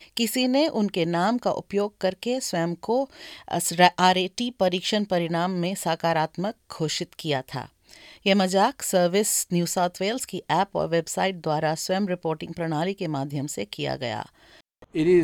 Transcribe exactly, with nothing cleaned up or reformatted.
किसी ने उनके नाम का उपयोग करके स्वयं को आर ए टी परीक्षण परिणाम में सकारात्मक घोषित किया था। यह मजाक सर्विस न्यू साउथ वेल्स की ऐप और वेबसाइट द्वारा स्वयं रिपोर्टिंग प्रणाली के माध्यम से किया गया।